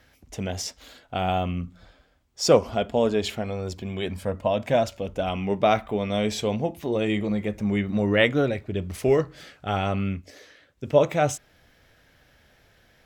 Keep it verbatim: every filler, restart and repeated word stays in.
to miss. Um, so I apologise for anyone that's been waiting for a podcast, but um, we're back going now. So I'm hopefully going to get them a wee bit more regular like we did before. Um, the podcast